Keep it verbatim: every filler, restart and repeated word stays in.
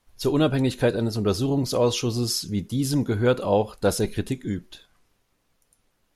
Zur Unabhängigkeit eines Untersuchungsausschusses wie diesem gehört auch, dass er Kritik übt.